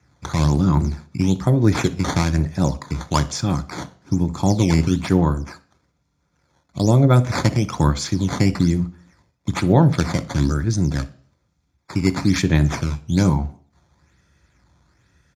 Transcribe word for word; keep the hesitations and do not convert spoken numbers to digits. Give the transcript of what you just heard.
car alone, you will probably sit beside an elk with white socks, who will call the waiter George. Along about the second course, he will say to you, "It's warm for September, isn't it?" To which you should answer, "No."